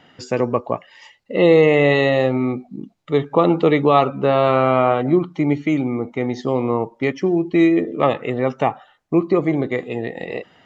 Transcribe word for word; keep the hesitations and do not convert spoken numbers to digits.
questa roba qua. E, per quanto riguarda gli ultimi film che mi sono piaciuti, vabbè, in realtà l'ultimo film che... È,